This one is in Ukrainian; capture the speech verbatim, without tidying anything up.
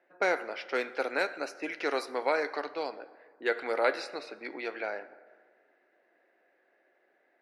Певна, що інтернет настільки розмиває кордони, як ми радісно собі уявляємо.